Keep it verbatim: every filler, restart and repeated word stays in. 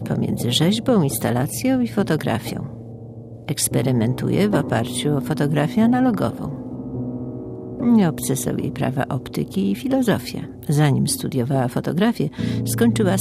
pomiędzy rzeźbą, instalacją i fotografią. Eksperymentuje w oparciu o fotografię analogową. Nie obce są jej prawa optyki i filozofia. Zanim studiowała fotografię, skończyła